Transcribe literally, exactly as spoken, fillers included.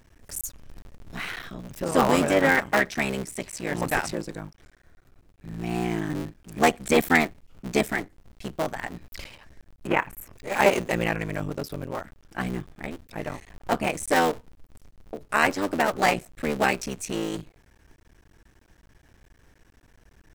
Wow. So we did our, our training six years Almost ago. Six years ago. Man. Like different different people then. Yes. I I mean, I don't even know who those women were. I know, right? I don't. Okay, so I talk about life pre-Y T T.